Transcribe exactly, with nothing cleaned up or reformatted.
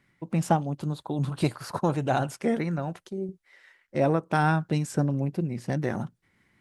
Vou pensar muito nos, co- no que que os convidados querem, não, porque ela tá pensando muito nisso, é dela.